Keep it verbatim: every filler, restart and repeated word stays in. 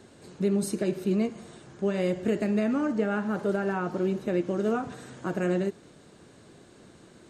de música y cine, pues pretendemos llevar a toda la provincia de Córdoba a través de